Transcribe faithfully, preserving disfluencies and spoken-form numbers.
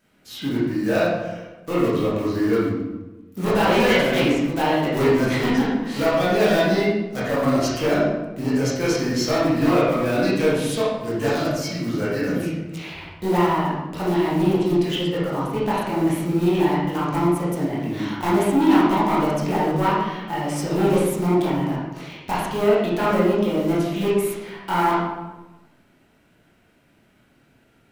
Sur le billard, l'autre a posé elle. Vous parlez Netflix, vous parlez Netflix. Oui, Netflix. La première année, à Kamanaskia, il est esquissé c'est cent millions la première année. Quelle sorte de garantie vous avez là-dessus? La première année vient tout juste de commencer parce qu'on a signé euh, l'entente cette semaine. On a signé l'entente en vertu de la loi euh, sur l'investissement au Canada. Parce que, étant donné que Netflix a